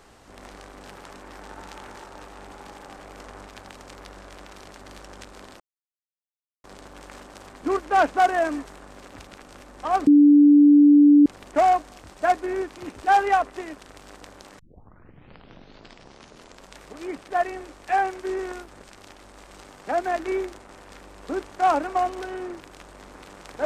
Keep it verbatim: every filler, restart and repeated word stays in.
Yurttaşlarım, az çok ve büyük işler yaptık. Bu işlerin en büyük temeli Türk kahramanlığı